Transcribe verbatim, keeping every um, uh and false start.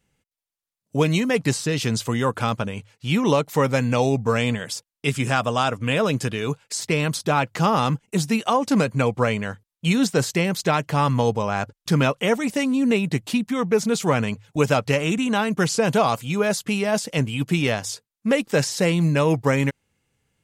When you make decisions for your company, you look for the no-brainers. If you have a lot of mailing to do, Stamps dot com is the ultimate no-brainer. Use the Stamps dot com mobile app to mail everything you need to keep your business running with up to eighty-nine percent off U S P S and U P S. Make the same no-brainer